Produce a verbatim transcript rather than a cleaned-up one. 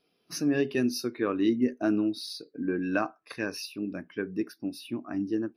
La North American Soccer League annonce le la création d'un club d'expansion à Indianapolis.